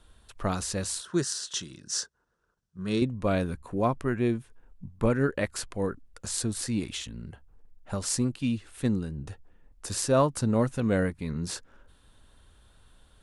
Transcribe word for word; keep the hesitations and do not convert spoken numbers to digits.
processed Swiss cheese, made by the Cooperative Butter Export Association, Helsinki, Finland, to sell to North Americans